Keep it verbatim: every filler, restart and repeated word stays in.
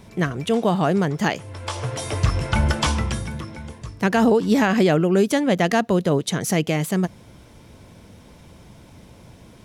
南中國海問題。大家好，以下係由陸女真為大家報道詳細嘅新聞。